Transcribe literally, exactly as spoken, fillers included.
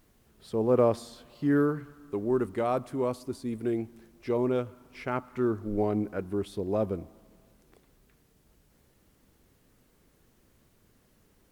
So let us hear the word of God to us this evening, Jonah chapter one at verse eleven.